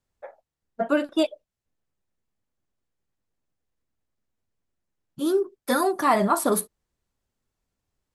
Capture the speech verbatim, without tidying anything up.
É porque, então, cara, nossa, os